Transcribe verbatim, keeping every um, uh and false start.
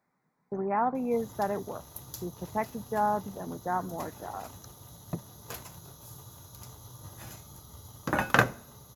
The reality is that it worked. We protected jobs and we got more jobs.